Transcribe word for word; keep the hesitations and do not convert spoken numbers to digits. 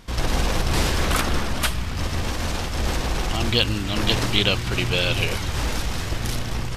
I'm getting I'm getting beat up pretty bad here.